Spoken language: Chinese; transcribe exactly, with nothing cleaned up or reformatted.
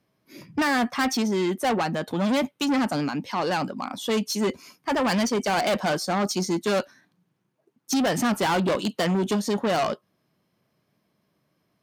那他其实在玩的途中，因为毕竟他长得蛮漂亮的嘛，所以其实他在玩那些交友 App 的时候，其实就基本上只要有一登录就是会有